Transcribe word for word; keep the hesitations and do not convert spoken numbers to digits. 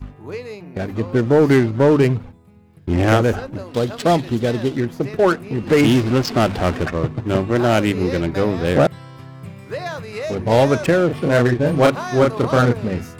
Waiting. Got to get their voters voting. Yeah, it's like Trump. You got to get your support. Your base. Let's not talk about. No, we're not even going to go there. What? With all the tariffs and everything, what what's the furnace made?